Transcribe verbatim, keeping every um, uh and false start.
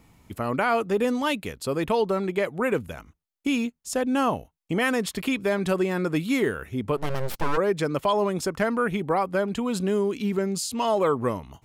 He found out they didn't like it, so they told him to get rid of them. He said no. He managed to keep them till the end of the year. He put them in storage, and the following September, he brought them to his new, even smaller room.